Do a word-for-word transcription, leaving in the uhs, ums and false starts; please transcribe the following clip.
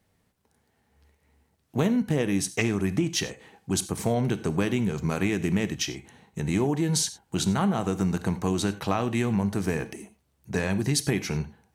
When Peri's Euridice was performed at the wedding of Maria de' Medici, in the audience was none other than the composer Claudio Monteverdi, there with his patron,